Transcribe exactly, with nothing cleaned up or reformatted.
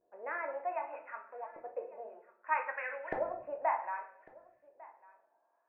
หน้านี้ก็ยังเห็นทำตัวปกติดีใครจะไปรู้เลยว่ามันคิดแบบนั้น